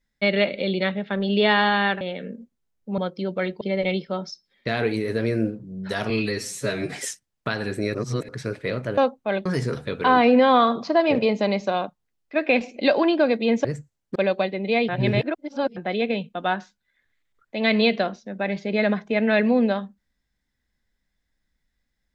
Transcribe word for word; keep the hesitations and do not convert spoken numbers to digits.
el linaje familiar, eh, como motivo por el cual quiere tener hijos. Claro, y de también darles a mis padres nietos, que son feo, tal vez. Por- No sé si son feo, pero... Ay, no, yo también pienso en eso. Creo que es lo único que pienso, ¿ves? por lo cual tendría hijos. Y me creo que eso me encantaría que mis papás tengan nietos, me parecería lo más tierno del mundo.